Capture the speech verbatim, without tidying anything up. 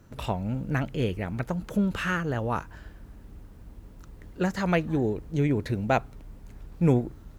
ของนางเอกอะมันต้องพุ่งพลาดแล้วอะแล้วทำไมอยู่อยู่ๆถึงแบบหนู